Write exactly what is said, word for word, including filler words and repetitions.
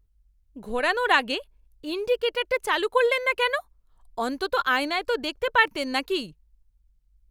ঘোরানোর আগে ইন্ডিকেটরটা চালু করলেন না কেন? অন্তত আয়নায় তো দেখতে পারতেন নাকি?